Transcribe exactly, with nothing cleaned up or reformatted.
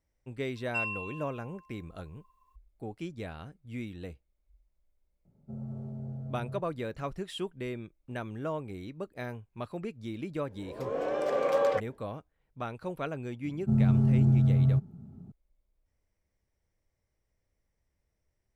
gây ra nỗi lo lắng tiềm ẩn của ký giả Duy Lê. Bạn có bao giờ thao thức suốt đêm nằm lo nghĩ bất an mà không biết vì lý do gì không? Nếu có, bạn không phải là người duy nhất cảm thấy như vậy đâu.